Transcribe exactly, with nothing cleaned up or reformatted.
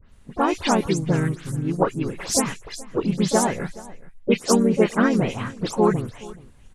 Why try to learn from me what you expect, what you desire? It's only that I may act accordingly.